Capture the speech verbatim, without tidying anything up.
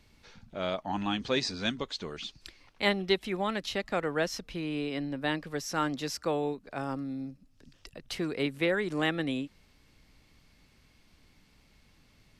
uh, online places and bookstores. And if you want to check out a recipe in the Vancouver Sun, just go um, to a very lemony